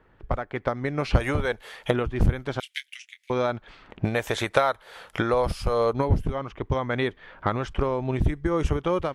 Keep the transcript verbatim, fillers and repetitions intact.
para que también nos ayuden en los diferentes aspectos que puedan necesitar los uh, nuevos ciudadanos que puedan venir a nuestro municipio y sobre todo también